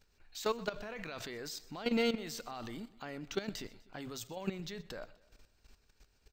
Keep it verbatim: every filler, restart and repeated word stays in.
So the paragraph is, my name is Ali, I am twenty. I was born in Jeddah.